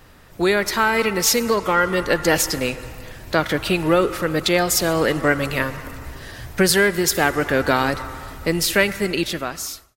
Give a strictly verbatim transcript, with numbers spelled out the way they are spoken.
We are tied in a single garment of destiny, Doctor King wrote from a jail cell in Birmingham. Preserve this fabric, O God, and strengthen each of us.